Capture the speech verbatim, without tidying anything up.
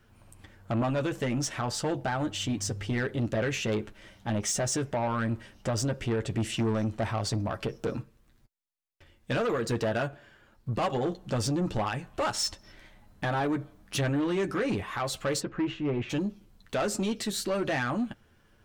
Among other things, household balance sheets appear in better shape, and excessive borrowing doesn't appear to be fueling the housing market boom. In other words, Odetta, bubble doesn't imply bust. And I would generally agree. House price appreciation does need to slow down.